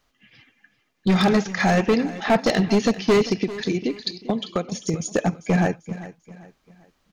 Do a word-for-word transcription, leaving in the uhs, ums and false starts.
Johannes Calvin hatte an dieser Kirche gepredigt und Gottesdienste abgehalten.